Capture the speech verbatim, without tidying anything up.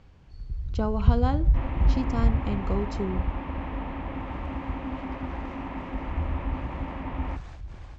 Jawaharlal, Chetan and Gouthu.